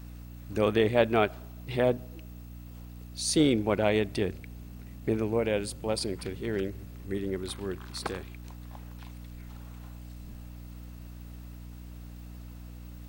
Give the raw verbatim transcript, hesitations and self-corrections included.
though they had not had seen what I had did. May the Lord add his blessing to the hearing, reading of his word this day.